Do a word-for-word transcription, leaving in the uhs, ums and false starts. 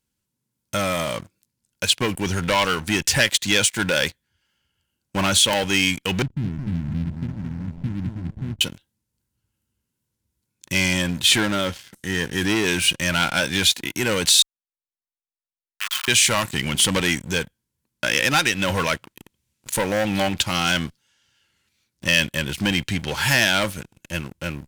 Uh, I spoke with her daughter via text yesterday when I saw the and sure enough, it, it is. And I, I just, you know, it's just shocking when somebody that, and I didn't know her like for a long, long time, and and as many people have, and and